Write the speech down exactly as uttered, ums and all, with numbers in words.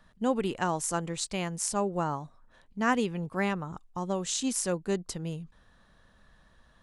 Nobody else understands so well, not even Grandma, although she's so good to me.